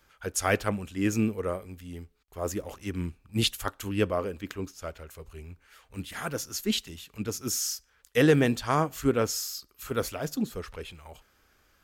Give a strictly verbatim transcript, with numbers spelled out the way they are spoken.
halt Zeit haben und lesen oder irgendwie quasi auch eben nicht fakturierbare Entwicklungszeit halt verbringen. Und ja, das ist wichtig und das ist elementar für das, für das Leistungsversprechen auch.